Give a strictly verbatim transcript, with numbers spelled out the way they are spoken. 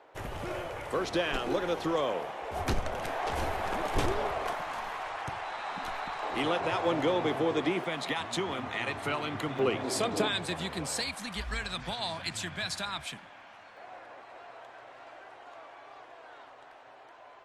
First down, looking to throw. He let that one go before the defense got to him, and it fell incomplete. Sometimes if you can safely get rid of the ball, it's your best option.